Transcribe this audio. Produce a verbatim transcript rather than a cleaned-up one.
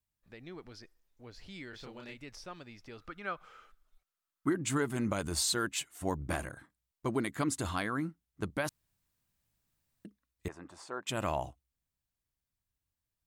they knew it was was here. So when they did some of these deals, but you know, we're driven by the search for better. But when it comes to hiring, the best isn't to search at all.